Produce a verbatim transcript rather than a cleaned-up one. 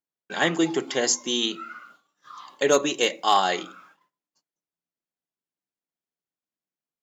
I'm going to test the Adobe A I